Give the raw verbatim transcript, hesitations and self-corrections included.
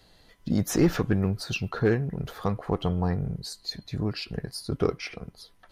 Die I C E-Verbindung zwischen Köln und Frankfurt am Main ist die wohl schnellste Deutschlands.